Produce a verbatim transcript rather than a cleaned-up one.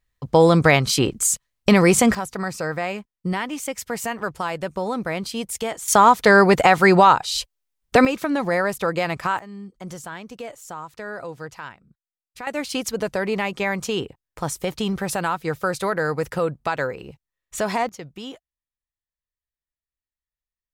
Boll and Branch sheets. In a recent customer survey, ninety-six percent replied that Boll and Branch sheets get softer with every wash. They're made from the rarest organic cotton and designed to get softer over time. Try their sheets with a thirty-night guarantee, plus fifteen percent off your first order with code BUTTERY. So head to B